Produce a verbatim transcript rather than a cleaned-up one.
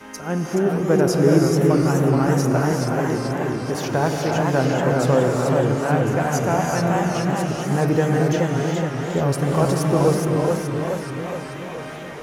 Ein Buch über das Leben von einem Meister des Staatsregimes Zeus. Es gab einen Menschen, immer wieder Menschen, die aus dem Gottesbewusstsein